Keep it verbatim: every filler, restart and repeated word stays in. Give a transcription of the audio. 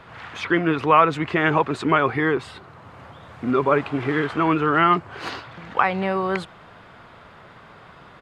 screaming as loud as we can, hoping somebody will hear us. Nobody can hear us, no one's around. I knew it was